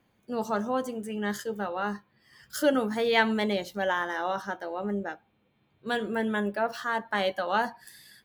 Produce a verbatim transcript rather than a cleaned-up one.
หนูขอโทษจริงๆนะคือแบบว่าคือหนูพยายาม manage เวลาแล้วอะค่ะแต่ว่ามันแบบมันมันมันก็พลาดไปแต่ว่า